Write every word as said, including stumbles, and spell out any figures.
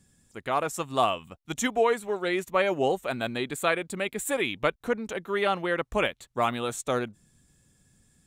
the goddess of love. The two boys were raised by a wolf, and then they decided to make a city, but couldn't agree on where to put it. Romulus started